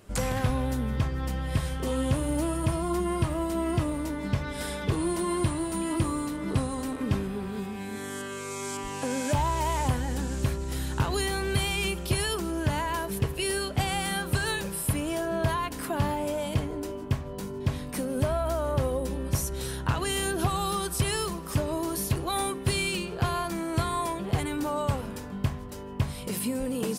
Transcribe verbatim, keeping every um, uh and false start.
If you need